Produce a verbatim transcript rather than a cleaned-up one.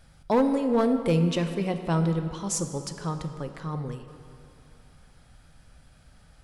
Only one thing Jeffrey had found it impossible to contemplate calmly.